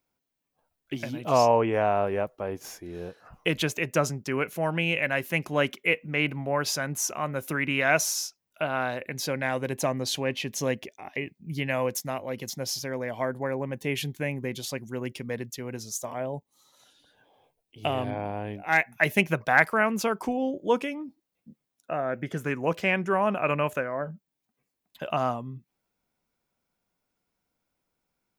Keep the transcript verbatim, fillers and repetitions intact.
Just, oh yeah, yep, I see it. It just it doesn't do it for me, and I think like it made more sense on the three D S, uh, and so now that it's on the Switch, it's like I, you know, it's not like it's necessarily a hardware limitation thing. They just like really committed to it as a style. Yeah, um, I I think the backgrounds are cool looking, uh, because they look hand drawn. I don't know if they are. Um.